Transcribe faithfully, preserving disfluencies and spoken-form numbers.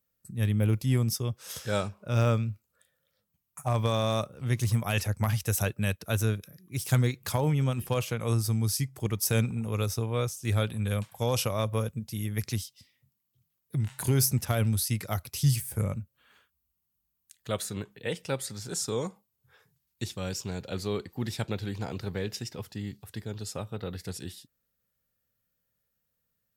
ja, die Melodie und so. Ja. Ähm, aber wirklich im Alltag mache ich das halt nicht. Also ich kann mir kaum jemanden vorstellen, außer so Musikproduzenten oder sowas, die halt in der Branche arbeiten, die wirklich im größten Teil Musik aktiv hören. Glaubst du, echt? Glaubst du, das ist so? Ich weiß nicht. Also gut, ich habe natürlich eine andere Weltsicht auf die, auf die ganze Sache, dadurch, dass ich